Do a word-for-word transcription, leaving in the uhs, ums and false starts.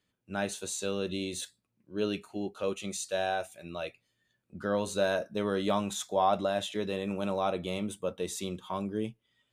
nice facilities, really cool coaching staff, and like girls that they were a young squad last year. They didn't win a lot of games, but they seemed hungry.